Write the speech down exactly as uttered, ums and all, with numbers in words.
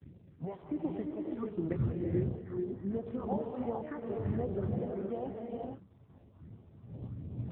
Merci pour cette question qui m'a été notre entrée en fait, notre